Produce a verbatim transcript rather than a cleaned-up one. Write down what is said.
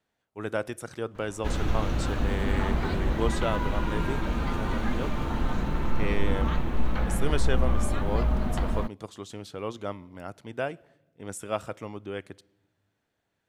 הוא לדעתי צריך להיות באזור של מרק, של גושה ורם לוי. עשרים ושבע מסירות, הצלחות מתוך שלושים ושלוש, גם מעט מדי, עם מסירה אחת לא מדויקת.